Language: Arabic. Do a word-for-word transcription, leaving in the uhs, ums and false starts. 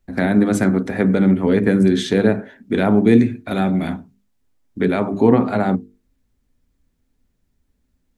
كان عندي مثلا، كنت احب انا من هواياتي انزل الشارع، بيلعبوا بيلي العب معاهم، بيلعبوا كوره العب.